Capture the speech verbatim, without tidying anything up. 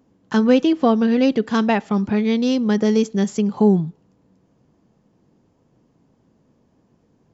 I'm waiting for Marley to come back from Bethany Methodist Nursing Home.